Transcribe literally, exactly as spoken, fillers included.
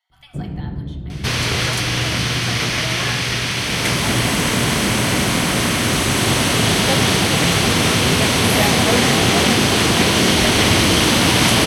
Things like that, which I